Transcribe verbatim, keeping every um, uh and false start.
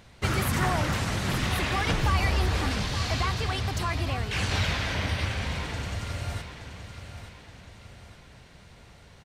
Been destroyed. Supporting fire incoming. Evacuate the target area.